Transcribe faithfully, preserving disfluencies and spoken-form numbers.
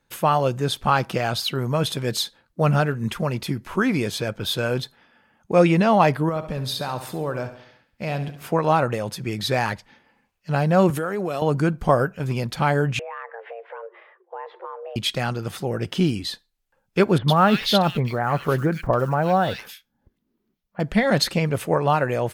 followed this podcast through most of its one hundred twenty-two previous episodes, well, you know I grew up in South Florida, and Fort Lauderdale to be exact, and I know very well a good part of the entire geography from West Palm Beach down to the Florida Keys. It was my stomping ground for a good part of my life. My parents came to Fort Lauderdale